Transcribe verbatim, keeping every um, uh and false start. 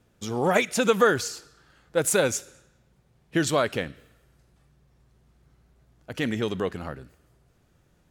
right to the verse that says, here's why I came. I came to heal the brokenhearted.